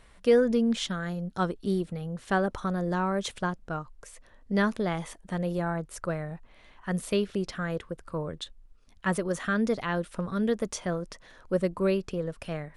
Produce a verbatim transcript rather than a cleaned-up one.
Gilding shine of evening fell upon a large flat box, not less than a yard square, and safely tied with cord, as it was handed out from under the tilt with a great deal of care.